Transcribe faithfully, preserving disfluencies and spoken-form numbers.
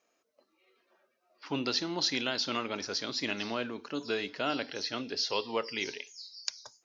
Fundación Mozilla es una organización sin ánimo de lucro dedicada a la creación de software libre.